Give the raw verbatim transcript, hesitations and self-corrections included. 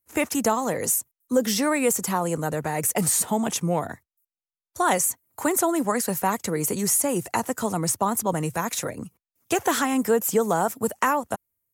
fifty dollars, luxurious Italian leather bags, and so much more. Plus, Quince only works with factories that use safe, ethical, and responsible manufacturing. Get the high-end goods you'll love without the